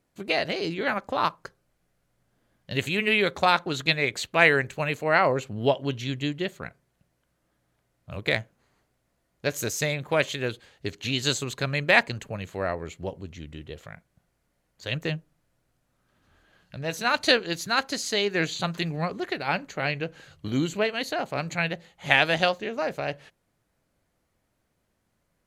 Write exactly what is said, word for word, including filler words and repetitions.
forget, hey, you're on a clock. And if you knew your clock was going to expire in twenty-four hours, what would you do different? Okay. That's the same question as if Jesus was coming back in twenty-four hours, what would you do different? Same thing. And that's not to it's not to say there's something wrong. Look at I'm trying to lose weight myself. I'm trying to have a healthier life. I